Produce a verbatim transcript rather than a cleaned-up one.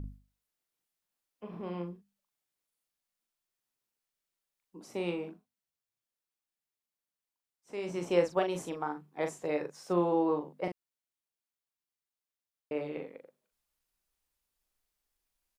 Ujú. Sí, sí, sí, sí, es buenísima. Este, su, eh,